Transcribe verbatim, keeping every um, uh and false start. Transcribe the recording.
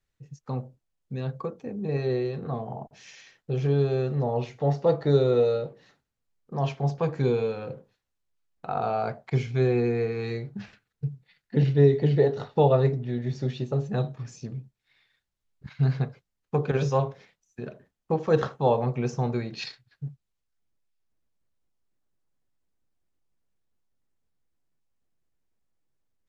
Est-ce qu'on met à côté? Mais non, je non, je pense pas que non, je pense pas que ah, que je vais que je vais que je vais être fort avec du, du sushi. Ça, c'est impossible. Faut que je sois. c'est- Faut, faut être fort donc le sandwich.